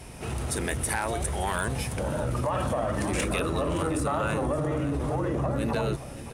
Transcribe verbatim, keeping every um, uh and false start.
It's a metallic orange. You can get a little inside. Windows.